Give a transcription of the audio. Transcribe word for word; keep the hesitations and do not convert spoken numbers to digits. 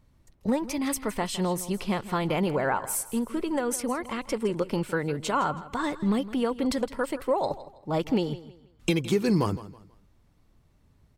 LinkedIn has professionals you can't find anywhere else, including those who aren't actively looking for a new job, but might be open to the perfect role, like me. In a given month,